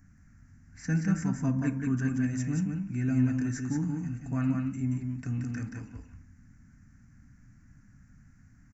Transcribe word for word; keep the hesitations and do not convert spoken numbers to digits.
Center for Public Project Management, Geylang Methodist School, and Kwan Im Teng Temple.